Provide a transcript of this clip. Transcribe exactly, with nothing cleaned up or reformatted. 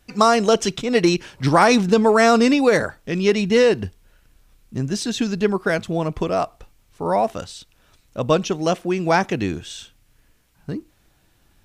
mind lets a Kennedy drive them around anywhere, and yet he did. And this is who the Democrats want to put up for office. A bunch of left-wing wackadoos. I think